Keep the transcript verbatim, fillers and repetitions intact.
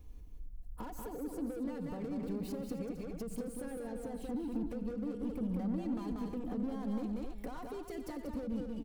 अस उस वेले बड़े जोशे च हे जिसले साढ़े आसेआ शुरू कीते गेदे इक नमें मार्केटिंग अभियान ने काफी चर्चा कठेरी।